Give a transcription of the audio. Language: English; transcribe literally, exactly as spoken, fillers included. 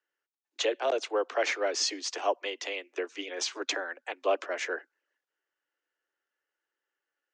Jet pilots wear pressurized suits to help maintain their venous return and blood pressure.